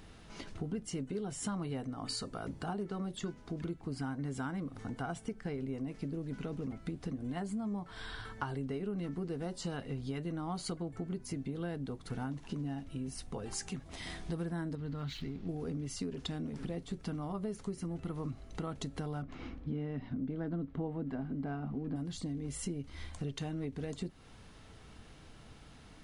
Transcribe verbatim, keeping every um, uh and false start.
Publici je bila samo jedna osoba. Da li domaću publiku ne zanima fantastika ili je neki drugi problem u pitanju, ne znamo, ali da ironija bude veća, jedina osoba u publici bila je doktorantkinja iz Poljske. Dobar dan, dobrodošli u emisiju Rečeno i prećutano. Ova vest koju sam upravo pročitala je bila jedan od povoda da u današnjoj emisiji Rečeno i prećutano